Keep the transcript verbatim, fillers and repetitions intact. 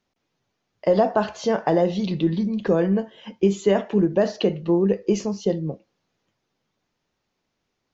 Elle appartient à la ville de Lincoln et sert pour le basket-ball essentiellement.